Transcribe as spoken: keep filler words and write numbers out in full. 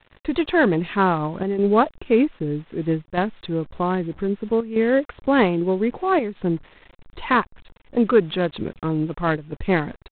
To determine how and in what cases it is best to apply the principle here explained will require some tact and good judgment on the part of the parent.